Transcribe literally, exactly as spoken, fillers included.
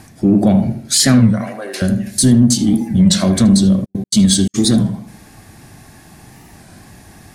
湖广襄阳卫人，字云集，明朝政治人物、进士出身。